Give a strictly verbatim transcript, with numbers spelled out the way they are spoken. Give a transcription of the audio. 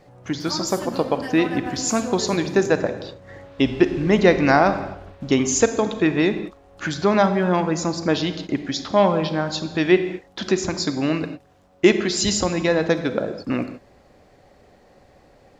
plus deux cent cinquante en portée et plus cinq pour cent de vitesse d'attaque. Et Méga Gnar gagne soixante-dix P V, plus deux en armure et en résistance magique, et plus trois en régénération de P V toutes les cinq secondes, et plus six en dégâts d'attaque de base. Donc,